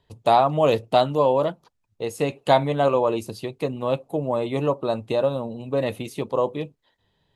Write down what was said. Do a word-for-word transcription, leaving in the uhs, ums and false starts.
Estaba molestando ahora ese cambio en la globalización que no es como ellos lo plantearon en un beneficio propio,